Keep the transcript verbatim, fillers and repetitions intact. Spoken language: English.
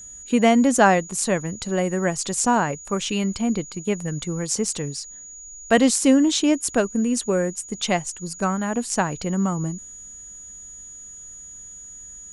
She then desired the servant to lay the rest aside, for she intended to give them to her sisters. But as soon as she had spoken these words, the chest was gone out of sight in a moment.